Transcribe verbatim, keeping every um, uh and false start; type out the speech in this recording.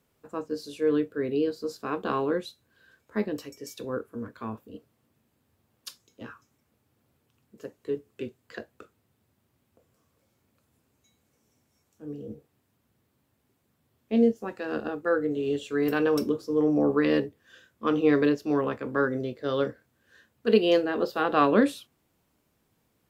I thought this was really pretty. This was five dollars. Probably going to take this to work for my coffee. Yeah. It's a good big cup. I mean, and it's like a, a burgundy-ish red. I know it looks a little more red on here, but it's more like a burgundy color. But again, that was five dollars.